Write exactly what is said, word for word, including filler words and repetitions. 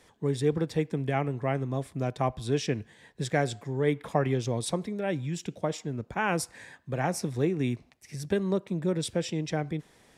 where he's able to take them down and grind them out from that top position. This guy's great cardio as well. Something that I used to question in the past, but as of lately, he's been looking good, especially in champion.